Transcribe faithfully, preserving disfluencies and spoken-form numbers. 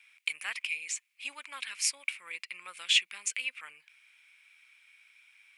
In that case, he would not have sought for it in Mother Chupin's apron.